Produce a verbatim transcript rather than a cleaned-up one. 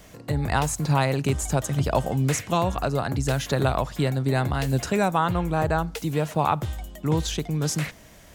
Im ersten Teil geht es tatsächlich auch um Missbrauch. Also an dieser Stelle auch hier eine, wieder mal eine Triggerwarnung leider, die wir vorab losschicken müssen.